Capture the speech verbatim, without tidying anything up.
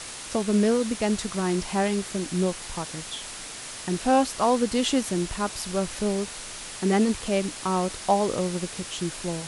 So the mill began to grind herrings and milk pottage. And first all the dishes and tubs were filled, and then it came out all over the kitchen floor.